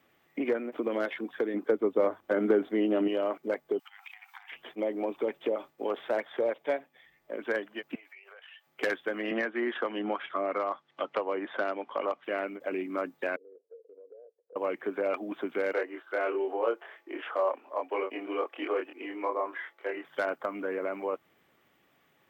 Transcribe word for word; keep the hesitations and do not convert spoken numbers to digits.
Igen, tudomásunk szerint ez az a rendezvény, ami a legtöbb megmozgatja országszerte. Ez egy tíz éves kezdeményezés, ami mostanra a tavalyi számok alapján elég nagyján. Tavaly közel húszezer regisztráló volt, és ha abból indulok ki, hogy én magam regisztráltam, de jelen volt